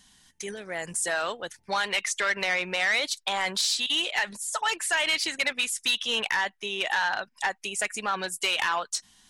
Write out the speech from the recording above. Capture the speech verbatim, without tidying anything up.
DiLorenzo with One Extraordinary Marriage, and she, I'm so excited, she's going to be speaking at the uh, at the Sexy Mamas Day Out